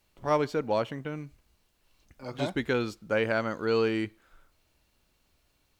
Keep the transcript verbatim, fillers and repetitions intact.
probably said Washington. Okay. Just because they haven't really